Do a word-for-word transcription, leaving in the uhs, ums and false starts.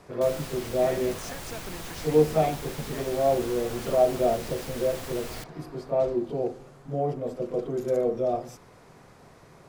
Verlassen poudarje celo sam, ko sem sodeloval v upravi Darsa, sem večkrat izpostavil to možnost ali pa to idejo, da